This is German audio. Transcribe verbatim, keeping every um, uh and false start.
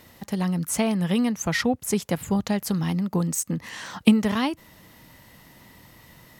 Langem zähen Ringen verschob sich der Vorteil zu meinen Gunsten. In drei